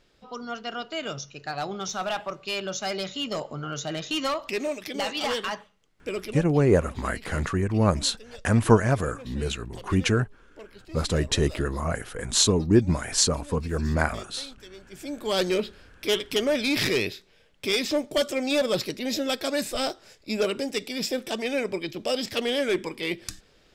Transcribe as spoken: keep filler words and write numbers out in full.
por unos derroteros, que cada uno sabrá por qué los ha elegido o no los ha elegido. Que no, que no, la vida a... Get away out of my country at once, and forever, miserable creature, lest I take your life and so rid myself of your malice. veinticinco años que, que no eliges, que son cuatro mierdas que tienes en la cabeza y de repente quieres ser camionero porque tu padre es camionero y porque...